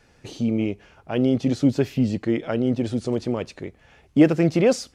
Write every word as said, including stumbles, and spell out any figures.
химией, они интересуются физикой, они интересуются математикой. И этот интерес